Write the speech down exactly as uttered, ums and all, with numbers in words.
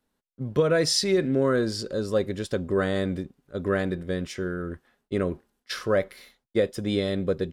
But I see it more as as like a, just a grand a grand adventure, you know, trek, get to the end, but the